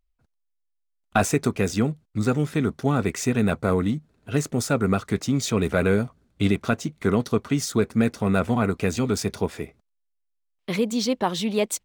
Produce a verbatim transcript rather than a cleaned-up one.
À cette occasion, nous avons fait le point avec Serena Paoli, responsable marketing sur les valeurs et les pratiques que l'entreprise souhaite mettre en avant à l'occasion de ces trophées. Rédigé par Juliette